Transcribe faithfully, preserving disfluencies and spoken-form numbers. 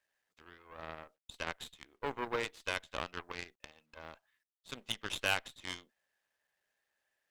through uh, stacks to overweight, stacks to underweight, and uh, some deeper stacks to